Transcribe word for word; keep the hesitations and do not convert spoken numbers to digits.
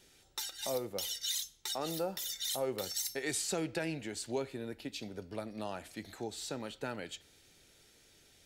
over, under, over. It is so dangerous working in the kitchen with a blunt knife. You can cause so much damage.